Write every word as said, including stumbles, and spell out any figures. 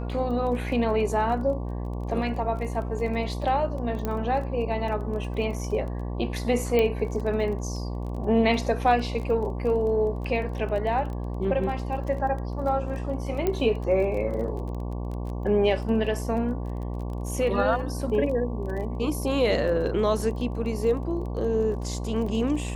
tudo finalizado. Também estava a pensar fazer mestrado, mas não já, queria ganhar alguma experiência e perceber se é efetivamente nesta faixa que eu, que eu quero trabalhar, uhum. para mais tarde tentar aprofundar os meus conhecimentos e até a minha remuneração ser claro, superior, sim. não é? Sim, sim. Nós aqui, por exemplo, distinguimos